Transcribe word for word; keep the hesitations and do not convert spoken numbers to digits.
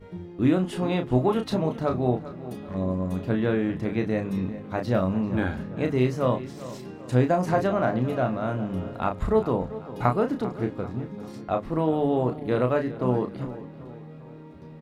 의원총회 보고조차 못하고 어, 결렬되게 된 과정에 네. 대해서 저희 당 사정은 아닙니다만 앞으로도 과거에도 또 그랬거든요. 앞으로 여러 가지 또